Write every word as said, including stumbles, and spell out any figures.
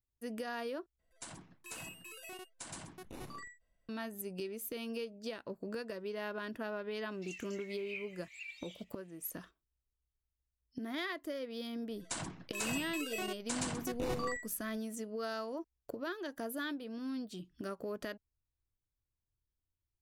gaayo mazzi ge bisengejja okugagabira abantu ababeera mu bitundu by'ebibuga okukozesa. Naye ate ebyembi, ennyanja eno eri mu buzibu obw'okusaanyizibwawo kubanga kazambi mungi nga kwota